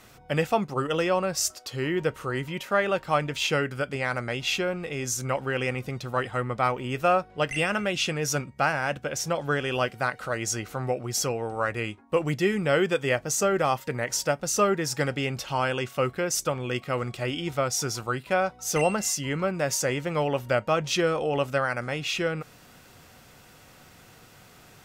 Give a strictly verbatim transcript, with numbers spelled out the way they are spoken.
And if I'm brutally honest, too, the preview trailer kind of showed that the animation is not really anything to write home about either. Like, the animation isn't bad, but it's not really, like, that crazy from what we saw already. But we do know that the episode after next episode is going to be entirely focused on Liko and Katie versus Rika, so I'm assuming they're saving all of their budget, all of their animation,